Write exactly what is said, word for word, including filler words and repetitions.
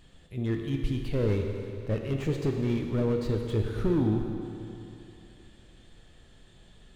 in your E P K that interested me relative to who